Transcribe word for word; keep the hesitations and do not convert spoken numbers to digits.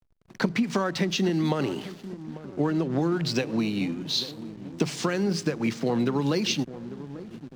compete for our attention in money or in the words that we use, the friends that we form, the relationships